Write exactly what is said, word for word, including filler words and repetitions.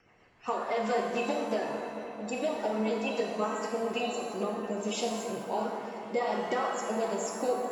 However, given the given already the vast holdings of long positions in oil, there are doubts over the scope